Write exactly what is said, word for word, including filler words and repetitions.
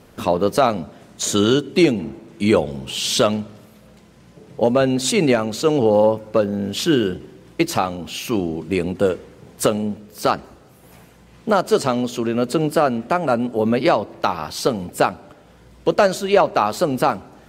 考得上持定永生。我们信仰生活本是一场属灵的征战，那这场属灵的征战，当然我们要打胜仗，不但是要打胜仗，